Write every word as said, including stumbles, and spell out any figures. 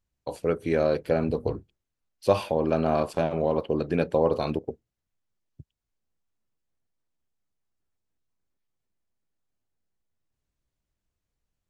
افريقيا، الكلام ده كله. صح ولا انا فاهم غلط، ولا الدنيا اتطورت عندكم؟